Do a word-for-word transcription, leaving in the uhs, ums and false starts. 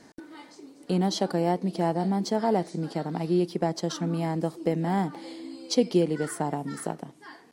اینا شکایت میکردن من چه غلطی میکردم. اگه یکی بچه‌ش رو میانداخت به من چه گلی به سرم میزدم.